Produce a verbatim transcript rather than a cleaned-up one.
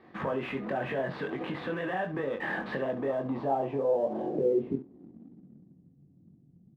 fuori città, cioè chi suonerebbe sarebbe a disagio eh,